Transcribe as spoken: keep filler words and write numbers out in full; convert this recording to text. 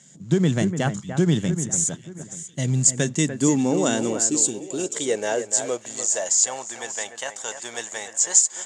deux mille vingt-quatre deux mille vingt-six. La municipalité d'Hautmont a annoncé son plan triennal d'immobilisation deux mille vingt-quatre deux mille vingt-six